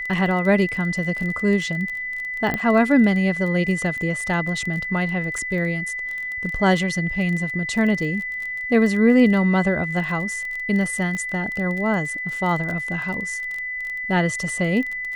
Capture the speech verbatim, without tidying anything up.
I had already come to the conclusion that however many of the ladies of the establishment might have experienced the pleasures and pains of maternity, there was really no mother of the house in the sense that there was a father of the house. That is to say,